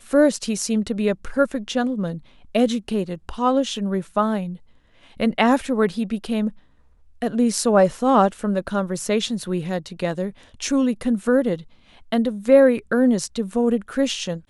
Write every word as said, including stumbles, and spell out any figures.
First, he seemed to be a perfect gentleman, educated, polished, and refined, and afterward he became, at least so I thought from the conversations we had together, truly converted, and a very earnest, devoted Christian.